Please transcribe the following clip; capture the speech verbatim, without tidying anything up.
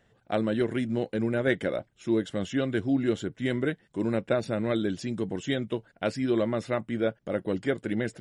al mayor ritmo en una década. Su expansión de julio a septiembre, con una tasa anual del cinco por ciento, ha sido la más rápida para cualquier trimestre